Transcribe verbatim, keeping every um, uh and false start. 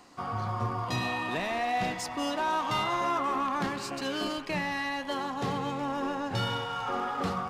Let's put our hearts together.